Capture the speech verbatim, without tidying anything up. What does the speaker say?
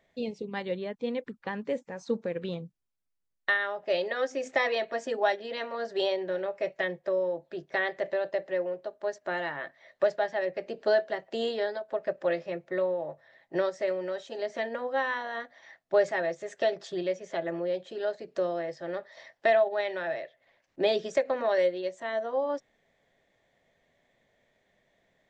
y en su mayoría tiene picante, está súper bien. Ah, ok, no, sí está bien, pues igual iremos viendo, ¿no? Qué tanto picante, pero te pregunto pues para, pues para saber qué tipo de platillos, ¿no? Porque, por ejemplo, no sé, unos chiles en nogada, pues a veces que el chile sí sale muy enchiloso y todo eso, ¿no? Pero bueno, a ver, me dijiste como de diez a dos.